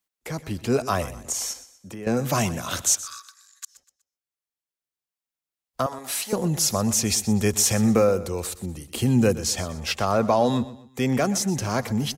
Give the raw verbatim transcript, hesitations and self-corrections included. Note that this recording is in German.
Kapitel eins. Der Weihnachtsabend. Am vierundzwanzigsten Dezember durften die Kinder des Herrn Stahlbaum den ganzen Tag nicht